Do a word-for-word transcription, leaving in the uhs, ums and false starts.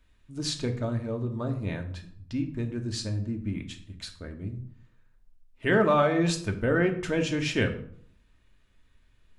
the stick I held in my hand deep into the sandy beach, exclaiming, "Here lies the buried treasure ship."